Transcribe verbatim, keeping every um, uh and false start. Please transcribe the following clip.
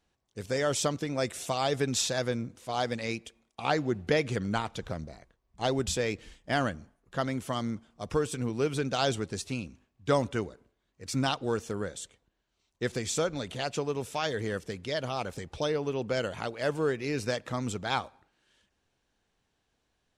If they are something like five and seven, five and eight, I would beg him not to come back. I would say, Aaron, coming from a person who lives and dies with this team, don't do it. It's not worth the risk. If they suddenly catch a little fire here, if they get hot, if they play a little better, however it is that comes about,